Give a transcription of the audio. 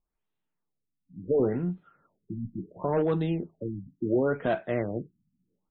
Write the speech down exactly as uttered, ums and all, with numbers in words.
Then, the colony of worker ants